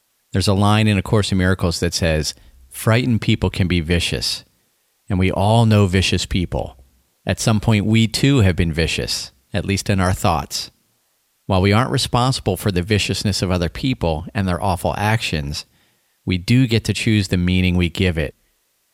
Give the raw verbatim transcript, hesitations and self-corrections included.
There's a line in A Course in Miracles that says, frightened people can be vicious. And we all know vicious people. At some point, we too have been vicious, at least in our thoughts. While we aren't responsible for the viciousness of other people and their awful actions, we do get to choose the meaning we give it.